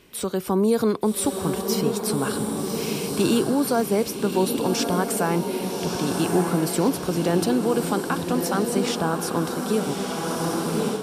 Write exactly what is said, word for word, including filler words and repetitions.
zu reformieren und zukunftsfähig zu machen. Die E U soll selbstbewusst und stark sein, doch die E U-Kommissionspräsidentin wurde von achtundzwanzig Staats- und Regierungen